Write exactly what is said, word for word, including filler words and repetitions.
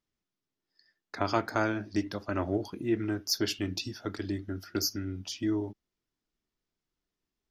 Caracal liegt auf einer Hochebene zwischen den tiefer gelegenen Flüssen Jiu